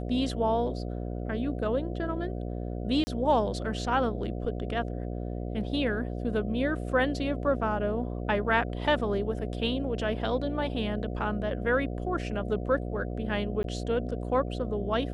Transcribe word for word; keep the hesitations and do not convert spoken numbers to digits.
These walls... Are you going, gentlemen? These walls are solidly put together. And here, through the mere frenzy of bravado, I rapped heavily with a cane which I held in my hand upon that very portion of the brickwork behind which stood the corpse of the wife